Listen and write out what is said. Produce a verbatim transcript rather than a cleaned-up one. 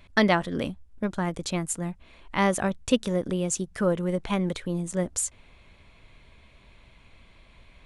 "Undoubtedly," replied the Chancellor, as articulately as he could with a pen between his lips.